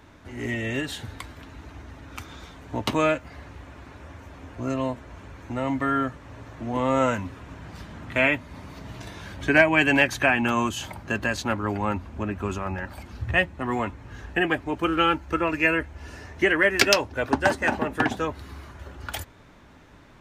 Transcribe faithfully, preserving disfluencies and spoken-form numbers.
is we'll put little number one. Okay, so that way the next guy knows that that's number one when it goes on there. Okay, number one. Anyway, we'll put it on, put it all together, get it ready to go. Gotta put the dust cap on first though.